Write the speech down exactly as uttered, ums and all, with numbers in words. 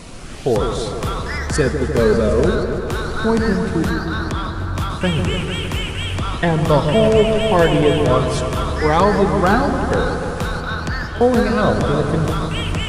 Horse. Said the Bobo, pointing to the finger. And the whole party at once crowded round her, pulling out in a